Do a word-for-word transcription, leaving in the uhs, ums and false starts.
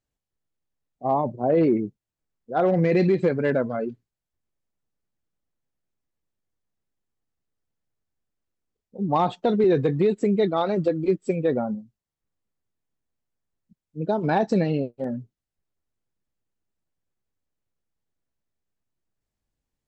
हाँ भाई। यार वो मेरे भी फेवरेट है भाई। वो मास्टर भी है, जगजीत सिंह के गाने, जगजीत सिंह के गाने। इनका मैच नहीं है।